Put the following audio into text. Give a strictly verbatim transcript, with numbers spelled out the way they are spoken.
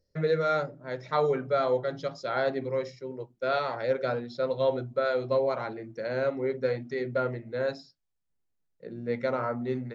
يعمل ايه بقى؟ هيتحول بقى، هو كان شخص عادي بيروح الشغل وبتاع، هيرجع للسان غامض بقى، يدور على الانتقام ويبدأ ينتقم بقى من الناس اللي كانوا عاملين